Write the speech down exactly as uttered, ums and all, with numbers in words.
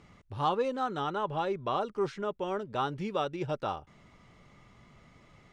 ભાવેના નાના ભાઈ બાલકૃષ્ણ પણ ગાંધીવાદી હતા.